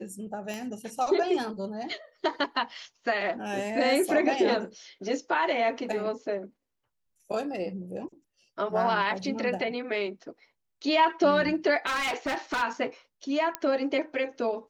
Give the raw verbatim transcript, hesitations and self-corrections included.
Não tá vendo? Você só ganhando, né? Certo, é, sempre ganhando. Disparei aqui de você. Foi mesmo, viu? Vamos Vai, lá, arte e entretenimento. Que ator hum. inter... Ah, essa é fácil. Que ator interpretou